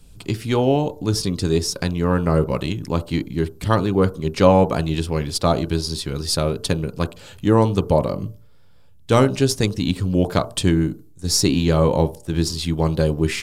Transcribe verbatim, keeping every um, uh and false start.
If you're listening to this and you're a nobody, like you, you're currently working a job and you're just wanting to start your business, you only started at ten minutes, like you're on the bottom, don't just think that you can walk up to the C E O of the business you one day wish